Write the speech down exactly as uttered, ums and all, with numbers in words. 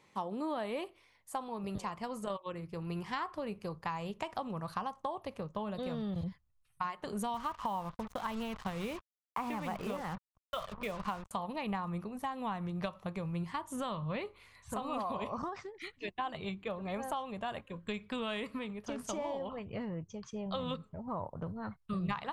sáu người ấy, xong rồi mình trả theo giờ để kiểu mình hát thôi, thì kiểu cái cách âm của nó khá là tốt. Thì kiểu tôi là kiểu ừ. phái tự do hát hò và không sợ ai nghe thấy. À vậy kiểu, à? Sợ kiểu hàng xóm ngày nào mình cũng ra ngoài mình gặp và kiểu mình hát dở ấy, xong rồi người ta lại kiểu ngày hôm sau người ta lại kiểu cười cười mình, thôi xấu hổ mình, ừ trêu trêu ừ. xấu hổ đúng không? Ừ, ngại lắm.